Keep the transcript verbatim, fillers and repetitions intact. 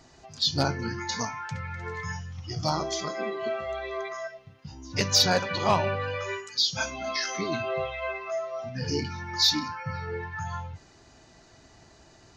It's not mijn droom. Je waart van ihm. In seinem Traum. Es war ein Spiel. Ohne Regeln ziehen.